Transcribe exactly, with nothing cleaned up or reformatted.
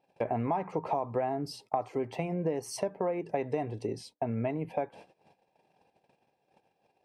and microcar brands are to retain their separate identities and manufacture